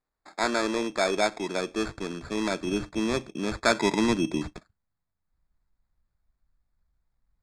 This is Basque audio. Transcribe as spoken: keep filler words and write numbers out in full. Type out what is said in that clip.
Ana hemenka irakur daitezken zenbait iruzkinek neskak urrundu dituzte.